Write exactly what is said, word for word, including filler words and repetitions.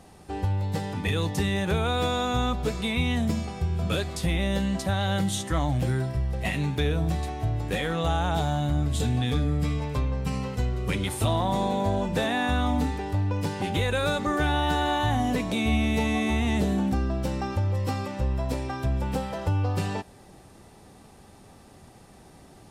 Built it up again, but ten times stronger, and built their lives anew. When you fall down, you get up right again.